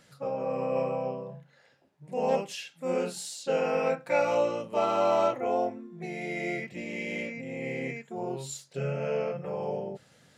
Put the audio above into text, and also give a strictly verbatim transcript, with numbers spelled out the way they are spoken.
Watch wusste warum mir die nicht wusste no.